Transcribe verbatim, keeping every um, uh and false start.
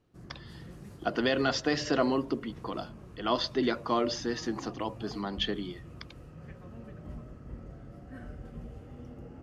La taverna stessa era molto piccola e l'oste li accolse senza troppe smancerie.